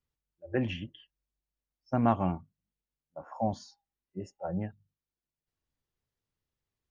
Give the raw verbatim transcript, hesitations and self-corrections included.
la Belgique, Saint-Marin, la France et Espagne.